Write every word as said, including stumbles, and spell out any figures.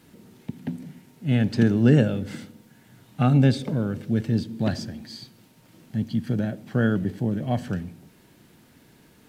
and to live on this earth with his blessings. Thank you for that prayer before the offering.